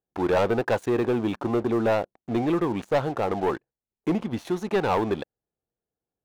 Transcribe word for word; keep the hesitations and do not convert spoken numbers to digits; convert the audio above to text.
പുരാതന കസേരകൾ വിൽക്കുന്നതിലുള്ള നിങ്ങളുടെ ഉത്സാഹം കാണുമ്പോൾ എനിക്ക് വിശ്വസിക്കാനാവുന്നില്ല.